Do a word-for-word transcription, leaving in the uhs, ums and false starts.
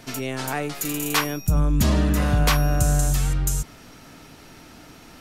Getting hyphy in Pomona.